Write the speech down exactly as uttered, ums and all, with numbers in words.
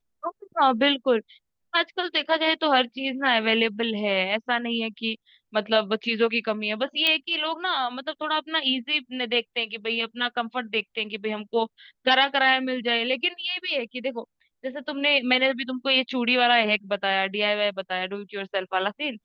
हाँ बिल्कुल। आजकल देखा जाए तो हर चीज ना अवेलेबल है, ऐसा नहीं है कि मतलब चीजों की कमी है। बस ये है कि लोग ना मतलब थोड़ा अपना इजी देखते हैं कि भाई अपना कंफर्ट देखते हैं कि भाई हमको करा कराया मिल जाए। लेकिन ये भी है कि देखो, जैसे तुमने मैंने अभी तुमको ये चूड़ी वाला हैक बताया, डीआईवाई बताया, डू इट योरसेल्फ वाला सीन,